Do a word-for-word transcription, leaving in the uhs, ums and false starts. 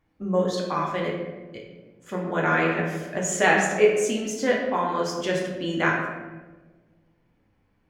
most often it it from what I have assessed, it seems to almost just be that